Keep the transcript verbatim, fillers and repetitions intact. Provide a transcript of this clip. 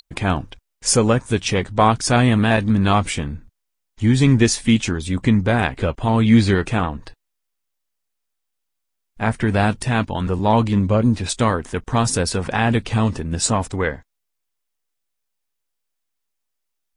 account, select the checkbox I am admin option. Using this features you can back up all user account. After that, tap on the login button to start the process of add account in the software.